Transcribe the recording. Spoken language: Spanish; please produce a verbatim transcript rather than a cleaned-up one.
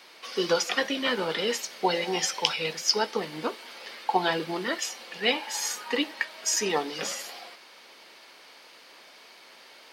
Los patinadores pueden escoger su atuendo con algunas restricciones.